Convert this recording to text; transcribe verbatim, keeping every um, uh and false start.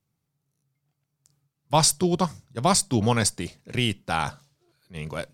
vastuuta, ja vastuu monesti riittää niin kuin